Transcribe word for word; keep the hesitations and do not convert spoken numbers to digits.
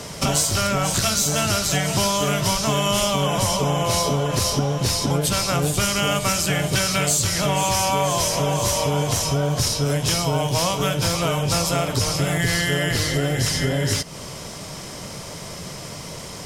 خستم خسته از این بار گناه، متنفرم از این دل سیاه. اگه آقا به دلم نظر کنی